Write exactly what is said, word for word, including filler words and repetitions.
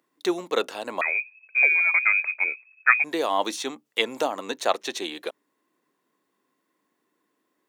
ഏറ്റവും പ്രധാനമായി ന്റെ ആവശ്യം എന്താണെന്ന് ചർച്ച ചെയ്യുക.